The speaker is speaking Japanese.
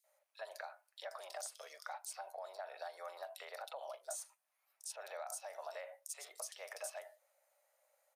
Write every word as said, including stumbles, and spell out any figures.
何か役に立つというか参考になる内容になっていればと思います。それでは最後までぜひお付き合いください。